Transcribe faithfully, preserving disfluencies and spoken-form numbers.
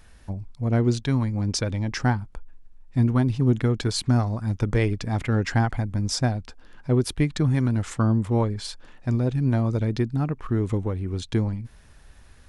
what I was doing when setting a trap, and when he would go to smell at the bait after a trap had been set, I would speak to him in a firm voice and let him know that I did not approve of what he was doing.